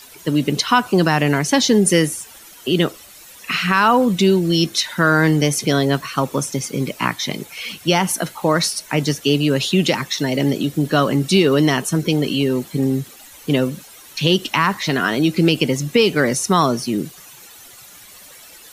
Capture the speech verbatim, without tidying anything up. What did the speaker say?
that we've been talking about in our sessions is, you know, how do we turn this feeling of helplessness into action? Yes, of course, I just gave you a huge action item that you can go and do. And that's something that you can, you know, take action on. And you can make it as big or as small as you